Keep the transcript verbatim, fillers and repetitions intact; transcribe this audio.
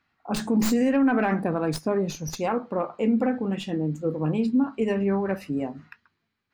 Es considera una branca de la història social però empra coneixements d'urbanisme i de geografia.